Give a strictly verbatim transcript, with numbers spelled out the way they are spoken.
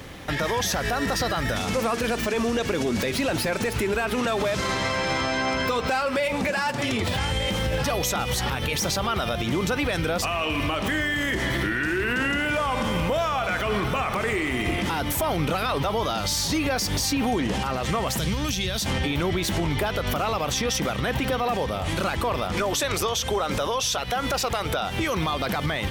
setanta-dos setanta setanta. Nosaltres et farem una pregunta i si l'encertes tindràs una web totalment gratis. Ja ho saps, aquesta setmana de dilluns a divendres al matí i la mare que el va parir et fa un regal de bodes. Digues si vull a les noves tecnologies i nubis punt cat et farà la versió cibernètica de la boda. Recorda, nou zero dos quaranta-dos setanta setanta i un mal de cap menys.